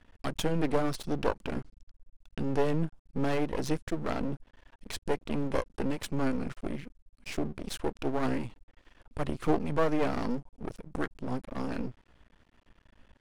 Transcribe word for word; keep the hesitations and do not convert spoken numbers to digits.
I turned aghast to the doctor, and then made as if to run, expecting that the next moment we should be swept away, but he caught me by the arm with a grip like iron.